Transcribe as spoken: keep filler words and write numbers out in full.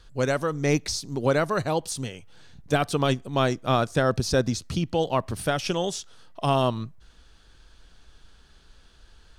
Whatever makes, whatever helps me. That's what my, my uh, therapist said. These people are professionals. Um,